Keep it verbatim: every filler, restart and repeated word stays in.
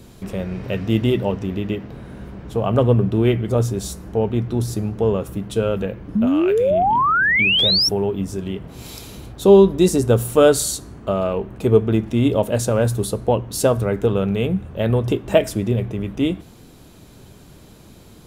You can edit it or delete it. So I'm not going to do it because it's probably too simple a feature that uh, I think you, you can follow easily. So this is the first uh, capability of S L S to support self-directed learning, annotate text within activity.